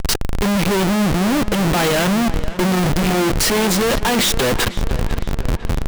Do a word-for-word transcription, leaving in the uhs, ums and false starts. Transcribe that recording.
in Heruben in Bayern in Diözese Eichstätt.